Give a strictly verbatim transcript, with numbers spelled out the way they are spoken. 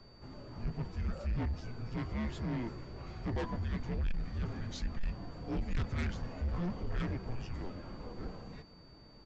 Terorisme tabac obligatori i en principi el dia tres d'octubre obrirem el Coliseu.